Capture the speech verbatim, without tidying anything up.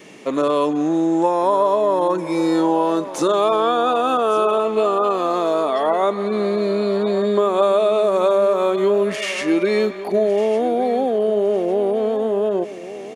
الله وتعالى عما يشركون.